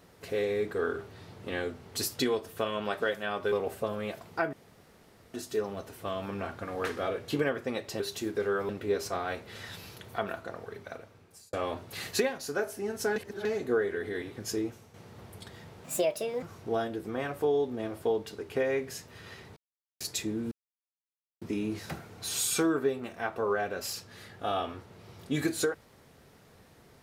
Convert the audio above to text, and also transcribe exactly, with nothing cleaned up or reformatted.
keg, or you know, just deal with the foam. Like right now, they're a little foamy. I'm just dealing with the foam. I'm not going to worry about it. Keeping everything at ten two that are ten P S I, I'm not going to worry about it. So, so yeah, so that's the inside of the kegerator here. You can see C O two line to the manifold, manifold to the kegs, to the serving apparatus. Um, you could certainly